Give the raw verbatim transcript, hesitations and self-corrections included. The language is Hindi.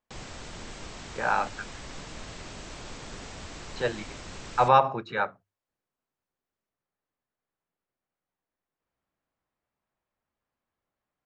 क्या बात है! चलिए, अब आप पूछिए आप।